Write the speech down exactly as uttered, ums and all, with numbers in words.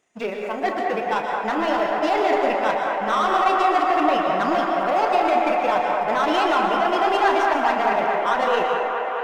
சங்கத்துக்கு நம்மை அவர் தேர்ந்தெடுத்திருக்கிறார். நாம் அவரை தேர்ந்தெடுக்கவில்லை, நம்மை அவரே தேர்ந்தெடுத்திருக்கிறார். அதனாலேயே நாம் மிக மிக மிக அதிர்ஷ்டம் வாய்ந்தவர்கள். ஆகவே